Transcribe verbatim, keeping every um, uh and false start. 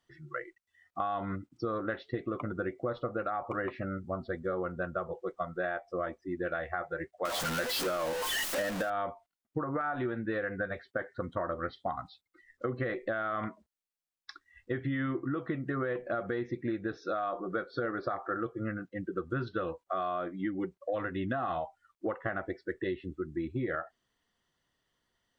rate. Um, so let's take a look into the request of that operation once I go and then double click on that. So I see that I have the request, and let's go and uh, put a value in there and then expect some sort of response. Okay. Um, if you look into it, uh, basically this uh, web service, after looking in, into the WSDL, uh, you would already know what kind of expectations would be here.